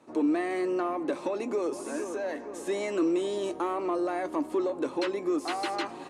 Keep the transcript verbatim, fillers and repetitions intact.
A man of the Holy Ghost. Seeing me, all my life I'm full of the Holy Ghost.